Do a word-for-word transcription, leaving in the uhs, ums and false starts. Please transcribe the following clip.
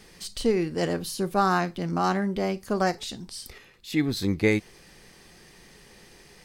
Two that have survived in modern-day collections. She was engaged